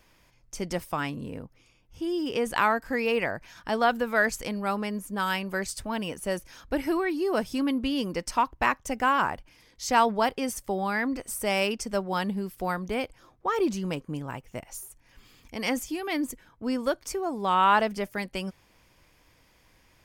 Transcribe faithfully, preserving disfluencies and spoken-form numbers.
to define you. He is our creator. I love the verse in Romans nine, verse twenty. It says, "But who are you, a human being, to talk back to God? Shall what is formed say to the one who formed it, 'Why did you make me like this?'" And as humans, we look to a lot of different things.